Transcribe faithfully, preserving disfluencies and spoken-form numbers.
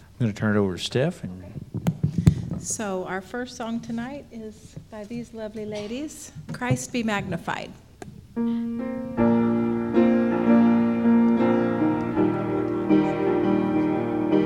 I'm going to turn it over to Steph. And so our first song tonight is by these lovely ladies, Christ Be Magnified.